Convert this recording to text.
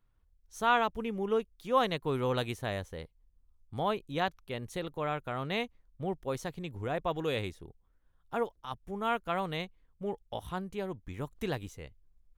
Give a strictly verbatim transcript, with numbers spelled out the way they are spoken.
Sir আপুনি মোলৈ কিয় এনেকৈ ৰ লাগি চাই আছে? মই ইয়াত কেঞ্চেল কৰাৰ কাৰণে মোৰ পইচাখিনি ঘূৰাই পাবলৈ আহিছোঁ আৰু আপোনাৰ কাৰণে মোৰ অশান্তি আৰু বিৰক্তি লাগিছে।